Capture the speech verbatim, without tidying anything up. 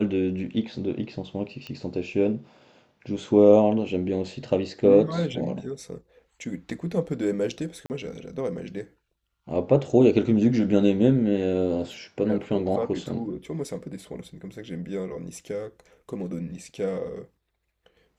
de, du X de X en ce moment, XXXTentacion, Juice world, j'aime bien aussi Travis Scott. Ouais, j'aime Voilà. bien ça. Tu t'écoutes un peu de M H D parce que moi j'a- j'adore M H D. Ah, pas trop, il y a quelques musiques que j'ai bien aimées, mais euh, je suis pas Et un non plus peu un de grand rap et consommateur. tout. euh, Tu vois, moi c'est un peu des sons à l'ancienne comme ça que j'aime bien, genre Niska, Commando de Niska, euh,